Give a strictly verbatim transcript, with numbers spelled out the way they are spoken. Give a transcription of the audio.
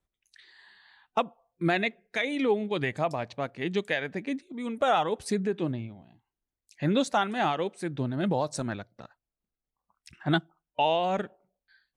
अब मैंने कई लोगों को देखा भाजपा के जो कह रहे थे कि जी अभी उन पर आरोप सिद्ध तो नहीं हुए हैं। हिंदुस्तान में आरोप सिद्ध होने में बहुत समय लगता है है ना। और